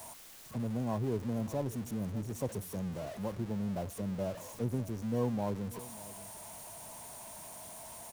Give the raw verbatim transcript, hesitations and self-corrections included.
And the thing I'll hear is, man, Travis Etienne, he's just such a send bet. What people mean by send bet, they think there's no margin for